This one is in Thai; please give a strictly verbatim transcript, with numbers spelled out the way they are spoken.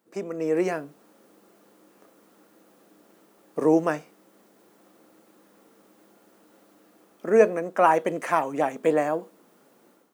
พี่มณีหรือยังรู้ไหมเรื่องนั้นกลายเป็นข่าวใหญ่ไปแล้ว